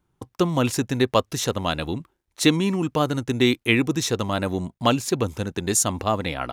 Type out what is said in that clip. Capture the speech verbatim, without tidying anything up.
മൊത്തം മത്സ്യത്തിന്റെ പത്ത് ശതമാനവും ചെമ്മീൻ ഉൽപ്പാദനത്തിന്റെ എഴുപത് ശതമാനവും മത്സ്യബന്ധനത്തിന്റെ സംഭാവനയാണ്.